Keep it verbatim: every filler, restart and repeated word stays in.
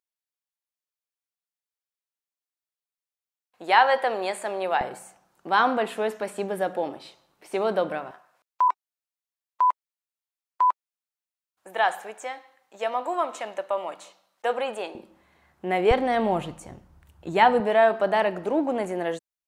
Я в этом не сомневаюсь. Вам большое спасибо за помощь. Всего доброго. Здравствуйте. Я могу вам чем-то помочь? Добрый день. Наверное, можете. Я выбираю подарок другу на день рождения.